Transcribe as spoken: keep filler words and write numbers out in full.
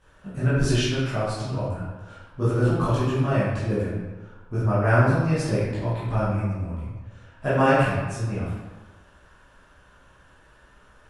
in a position of trust and honour, with a little cottage of my own to live in, with my rounds on the estate to occupy me in the morning, and my accounts in the afternoon.